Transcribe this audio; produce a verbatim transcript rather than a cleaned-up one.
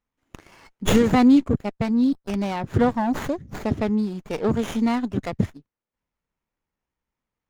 Giovanni Cucapani est né à Florence, sa famille était originaire de Capri.